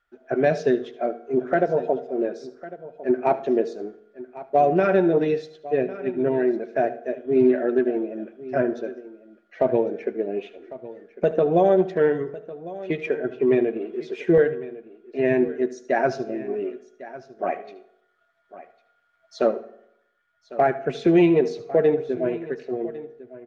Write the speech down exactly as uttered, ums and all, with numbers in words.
a message of incredible hopefulness and optimism, while not in the least bit ignoring the fact that we are living in times of trouble and tribulation. But the long-term future of humanity is assured, and it's dazzlingly bright. So, by pursuing and supporting the divine curriculum,